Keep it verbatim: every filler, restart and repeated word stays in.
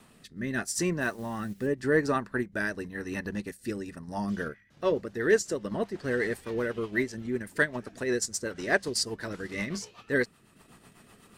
It may not seem that long, but it drags on pretty badly near the end to make it feel even longer. Oh, but there is still the multiplayer if for whatever reason you and a friend want to play this instead of the actual Soul Calibur games. There is